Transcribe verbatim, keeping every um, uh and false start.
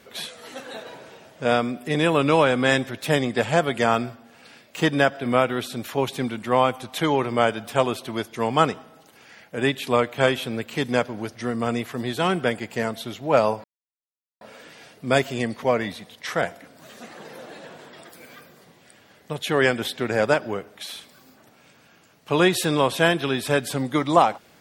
Um, in Illinois, a man pretending to have a gun kidnapped a motorist and forced him to drive to two automated tellers to withdraw money. At each location, the kidnapper withdrew money from his own bank accounts as well, making him quite easy to track. Not sure he understood how that works. Police in Los Angeles had some good luck.